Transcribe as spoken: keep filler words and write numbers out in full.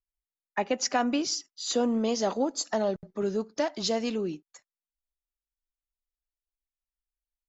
Aquests canvis són més aguts en el producte ja diluït.